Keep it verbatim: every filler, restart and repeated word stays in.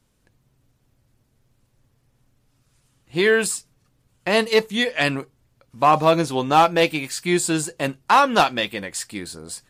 Here's, and if you, and Bob Huggins will not make excuses, and I'm not making excuses.